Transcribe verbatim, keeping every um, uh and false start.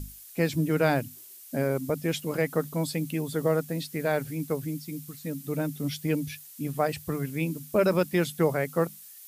queres melhorar, uh, bateste o recorde com cem quilos, agora tens de tirar vinte ou vinte e cinco por cento durante uns tempos e vais progredindo para bateres o teu recorde.